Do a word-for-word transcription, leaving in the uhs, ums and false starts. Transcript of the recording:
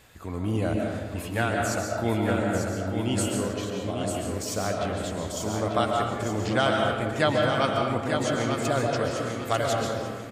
economia, di finanza, con il ministro, ci sono vari messaggi, insomma, solo una parte potremo girare, ma tentiamo tra l'altro un'occasione iniziale, cioè fare ascoltare.